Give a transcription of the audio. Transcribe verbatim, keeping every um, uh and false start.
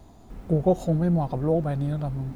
กูก็คงไม่เหมาะกับโลกใบนี้แล้วล่ะมึง